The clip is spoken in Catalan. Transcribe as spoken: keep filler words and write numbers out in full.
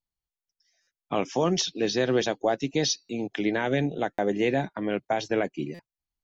Al fons les herbes aquàtiques inclinaven la cabellera amb el pas de la quilla.